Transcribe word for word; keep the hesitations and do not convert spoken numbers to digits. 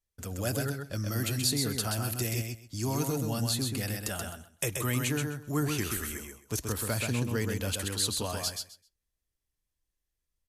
The weather, emergency, or time of day, you're the ones who get it done. At Grainger, we're here for you with professional-grade industrial supplies.